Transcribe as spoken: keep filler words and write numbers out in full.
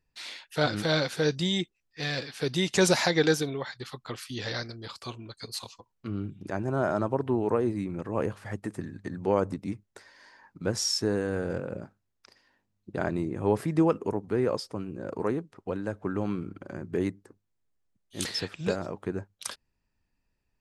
فدي فدي كذا حاجة لازم الواحد يفكر فيها يعني لما يختار مكان سفر. مم. يعني انا انا برضو رايي من رايك في حته ال- البعد دي. بس آه، يعني هو في دول اوروبيه اصلا قريب ولا كلهم آه، بعيد انت لا، سافرتها او كده؟